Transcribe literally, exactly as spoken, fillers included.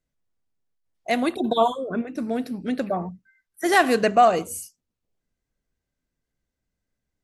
É muito bom, é muito, muito, muito bom. Você já viu The Boys?